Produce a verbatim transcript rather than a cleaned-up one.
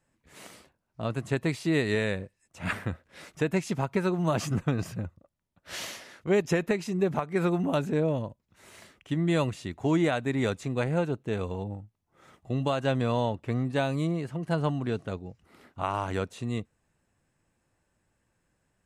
아무튼 재택 씨, 예. 자, 재택 씨 밖에서 근무하신다면서요. 왜 재택 씨인데 밖에서 근무하세요? 김미영 씨, 고이 아들이 여친과 헤어졌대요. 공부하자며 굉장히 성탄 선물이었다고. 아, 여친이